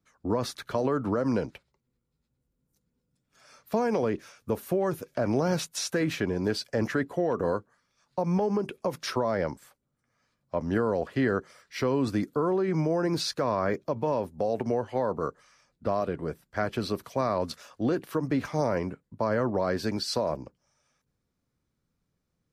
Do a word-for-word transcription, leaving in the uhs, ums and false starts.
rust-colored remnant. Finally, the fourth and last station in this entry corridor, a moment of triumph. A mural here shows the early morning sky above Baltimore Harbor, dotted with patches of clouds lit from behind by a rising sun.